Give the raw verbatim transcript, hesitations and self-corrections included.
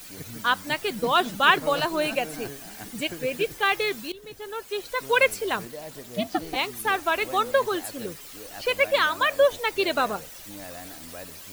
আপনাকে দশ বার বলা হয়ে গেছে যে ক্রেডিট কার্ডের বিল মেটানোর চেষ্টা করেছিলাম, কিন্তু ব্যাংক সার্ভারে গন্ডগোল ছিল। সেটা কি আমার দোষ নাকি রে বাবা?